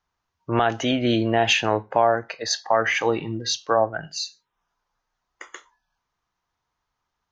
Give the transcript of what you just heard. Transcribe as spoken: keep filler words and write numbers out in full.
Madidi National Park is partially in this province.